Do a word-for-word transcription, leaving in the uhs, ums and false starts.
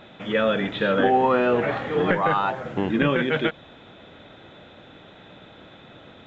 Yell at each other. Spoiled, rot. You know, it used to